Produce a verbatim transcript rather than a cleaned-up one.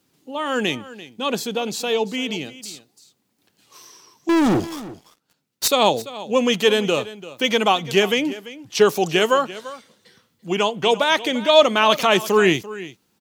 Learning. Notice it doesn't say obedience. Ooh. So, when we get into thinking about giving, cheerful giver, we don't go back and go to Malachi three.